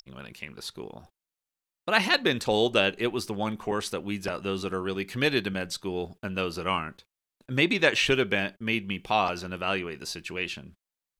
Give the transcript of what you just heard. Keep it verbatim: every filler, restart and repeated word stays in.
when it came to school. But I had been told that it was the one course that weeds out those that are really committed to med school and those that aren't. Maybe that should have been made me pause and evaluate the situation.